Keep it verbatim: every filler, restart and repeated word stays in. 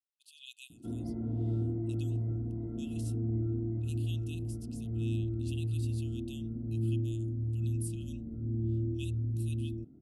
Et donc, Boris a écrit un texte qui s'appelait « J'irai classer sur vos temps, écrit par Roland Sullivan, mais traduit